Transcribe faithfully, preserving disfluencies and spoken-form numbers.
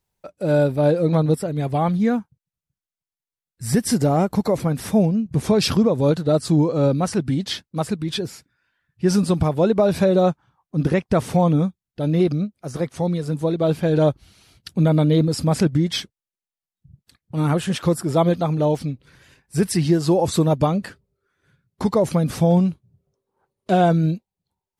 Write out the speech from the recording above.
äh, weil irgendwann wird es einem ja warm hier. Sitze da, gucke auf mein Phone, bevor ich rüber wollte, dazu äh, Muscle Beach. Muscle Beach ist, hier sind so ein paar Volleyballfelder und direkt da vorne, daneben, also direkt vor mir sind Volleyballfelder und dann daneben ist Muscle Beach. Und dann habe ich mich kurz gesammelt nach dem Laufen, sitze hier so auf so einer Bank, gucke auf mein Phone, ähm,